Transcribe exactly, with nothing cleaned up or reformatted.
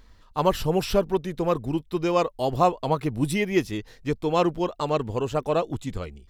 আমার সমস্যার প্রতি তোমার গুরুত্ব দেওয়ার অভাব আমাকে বুঝিয়ে দিয়েছে যে তোমার উপর আমার ভরসা করা উচিত হয়নি।